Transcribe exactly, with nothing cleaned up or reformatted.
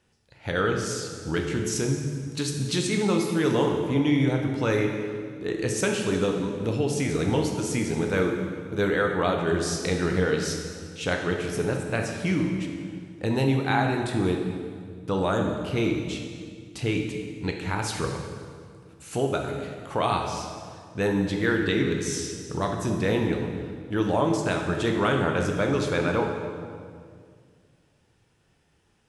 Harris, Richardson, just just even those three alone. If you knew you had to play essentially the the whole season, like most of the season, without without Eric Rogers, Andrew Harris, Shaq Richardson, that's that's huge. And then you add into it the lineman, Cage, Tate, Nicastro, fullback, Cross, then Jagger Davis, Robertson Daniel, your long snapper, Jake Reinhardt. As a Bengals fan, I don't